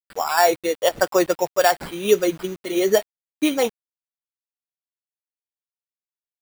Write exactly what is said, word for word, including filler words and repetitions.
essa coisa corporativa e de empresa, que vem